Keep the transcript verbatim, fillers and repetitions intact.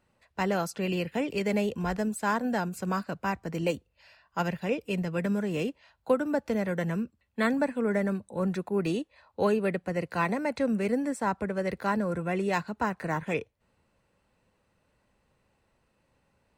பல ஆஸ்திரேலியர்கள் இதனை மதம் சார்ந்த அம்சமாக பார்ப்பதில்லை. அவர்கள் இந்த விடுமுறையை குடும்பத்தினருடனும் நண்பர்களுடனும் ஒன்று கூடி ஓய்வெடுப்பதற்கான மற்றும் விருந்து சாப்பிடுவதற்கான ஒரு வழியாக பார்க்கிறார்கள்.